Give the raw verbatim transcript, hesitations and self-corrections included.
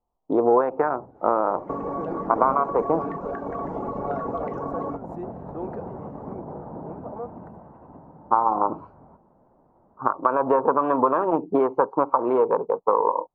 ये वो है क्या अलाना से क्या? हाँ हाँ, मतलब जैसे तुमने बोला ना कि ये सच में फली है करके, तो